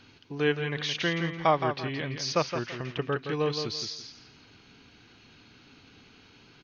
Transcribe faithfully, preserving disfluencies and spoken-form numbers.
lived in extreme poverty and suffered from tuberculosis.